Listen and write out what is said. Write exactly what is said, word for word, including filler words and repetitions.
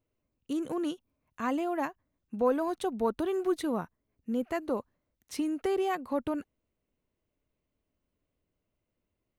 ᱤᱧ ᱩᱱᱤ ᱟᱞᱮ ᱚᱲᱟᱜ ᱵᱚᱞᱚ ᱦᱚᱪᱚ ᱵᱚᱛᱚᱨᱤᱧ ᱵᱩᱡᱷᱟᱹᱣᱟ ᱾ ᱱᱮᱛᱟᱨ ᱫᱚ ᱪᱷᱤᱱᱛᱟᱹᱭ ᱨᱮᱭᱟᱜ ᱜᱷᱚᱴᱚᱱᱟ